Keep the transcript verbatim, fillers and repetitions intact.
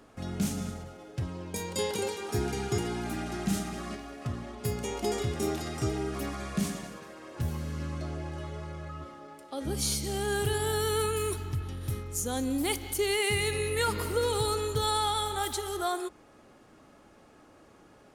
Alışırım zannettim yokluğundan acılan